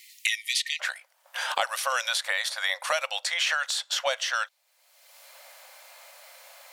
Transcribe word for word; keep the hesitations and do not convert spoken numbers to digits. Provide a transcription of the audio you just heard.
in this country. I refer in this case to the incredible t-shirts, sweatshirts,